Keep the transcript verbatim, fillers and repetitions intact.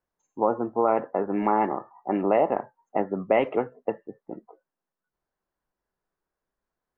was employed as a miner and later as a baker's assistant.